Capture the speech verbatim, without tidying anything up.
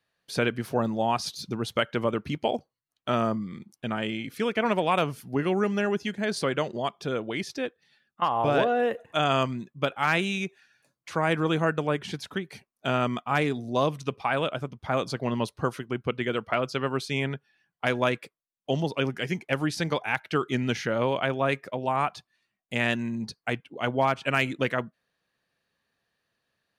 said it before and lost the respect of other people. Um, and I feel like I don't have a lot of wiggle room there with you guys, so I don't want to waste it. Oh, what? Um, but I tried really hard to like Schitt's Creek. Um, I loved the pilot. I thought the pilot's like one of the most perfectly put together pilots I've ever seen. I like almost, I, like, I think every single actor in the show I like a lot. And I, I watched, and I like, I,